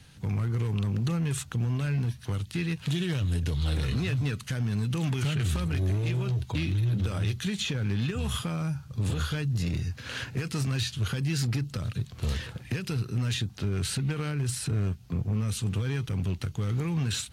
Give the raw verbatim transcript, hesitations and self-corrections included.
В том огромном доме, в коммунальной квартире. Деревянный дом, наверное. Нет, нет, каменный дом, бывшая каменный. фабрика. О, и вот, и, да, и кричали: Леха, выходи. Это значит, выходи с гитарой. Так. Это, значит, собирались у нас во дворе, там был такой огромный